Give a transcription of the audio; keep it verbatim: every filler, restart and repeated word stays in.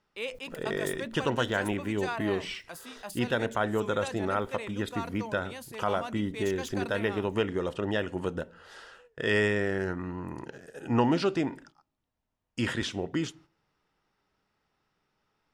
Ε, και τον Βαγιανίδη, ο οποίος ήταν παλιότερα στην Α, πήγε στη Β, καλά πήγε και στην Ιταλία και το Βέλγιο, αλλά αυτό είναι μια άλλη κουβέντα. Ε, νομίζω ότι η χρησιμοποίηση